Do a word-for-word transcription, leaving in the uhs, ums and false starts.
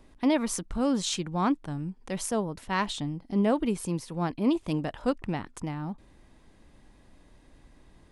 I never supposed she'd want them. They're so old-fashioned, and nobody seems to want anything but hooked mats now.